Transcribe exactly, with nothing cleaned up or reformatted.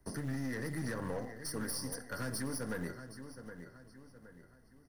publié régulièrement sur le site Radio Zamalé.